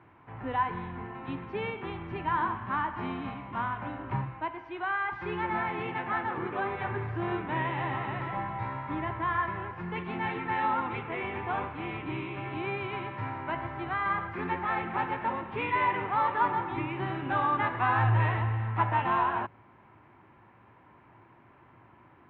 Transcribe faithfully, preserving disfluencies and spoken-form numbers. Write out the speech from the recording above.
辛い一日が始まる。私はしがない田舎のうどん屋娘。皆さん素敵な夢を見ているときに、私は冷たい風と切れるほどの水の中で働く。